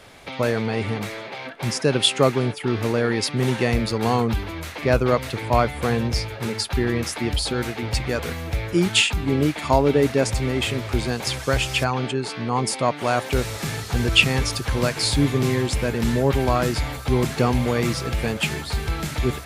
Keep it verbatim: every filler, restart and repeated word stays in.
player mayhem. Instead of struggling through hilarious mini-games alone, gather up to five friends and experience the absurdity together. Each unique holiday destination presents fresh challenges, non-stop laughter, and the chance to collect souvenirs that immortalize your Dumb Ways adventures. With